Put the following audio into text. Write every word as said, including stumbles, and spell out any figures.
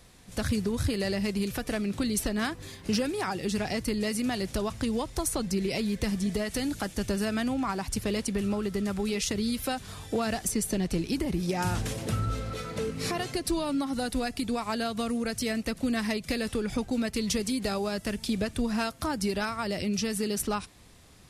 اتخذوا خلال هذه الفترة من كل سنة جميع الإجراءات اللازمة للتوقي والتصدي لأي تهديدات قد تتزامن مع الاحتفالات بالمولد النبوي الشريف ورأس السنة الإدارية. حركة النهضة تؤكد على ضرورة أن تكون هيكلة الحكومة الجديدة وتركيبتها قادرة على إنجاز الإصلاح